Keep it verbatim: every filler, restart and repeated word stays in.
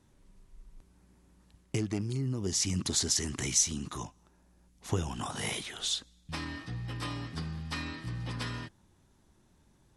El de mil novecientos sesenta y cinco fue uno de ellos.